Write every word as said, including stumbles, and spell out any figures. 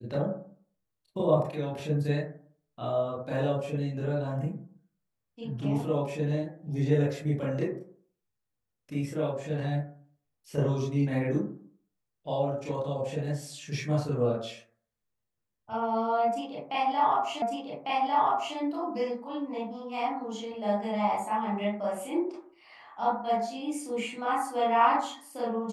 देता हूँ। तो आपके ऑप्शन है, पहला ऑप्शन है इंदिरा गांधी, दूसरा ऑप्शन है विजय लक्ष्मी पंडित, तीसरा ऑप्शन है सरोजनी नायडू और चौथा ऑप्शन है सुषमा स्वराज। ठीक है, पहला ऑप्शन ठीक है पहला ऑप्शन तो बिल्कुल नहीं है, मुझे लग रहा है ऐसा हंड्रेड परसेंट। अब बची सुषमा स्वराज, सरोज